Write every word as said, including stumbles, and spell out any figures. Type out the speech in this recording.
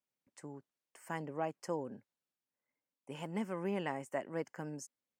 to find the right tone. They had never realized that Red comes